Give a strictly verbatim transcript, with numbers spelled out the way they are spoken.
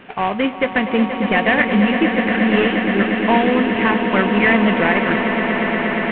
all these different things together, and you get to create your own path where we are in the driver's seat.